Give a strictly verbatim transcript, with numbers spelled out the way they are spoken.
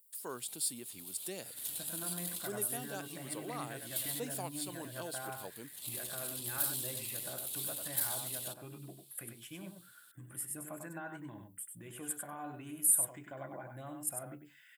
first to see if he was dead. When they found out he was alive, they thought someone else would help him. Não precisa fazer nada, irmão. Deixa os caras ali, só fica lá guardando, sabe?